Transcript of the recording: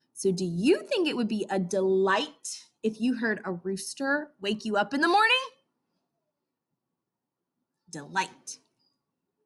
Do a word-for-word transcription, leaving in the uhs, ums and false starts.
So do you think it would be a delight if you heard a rooster wake you up in the morning? Delight.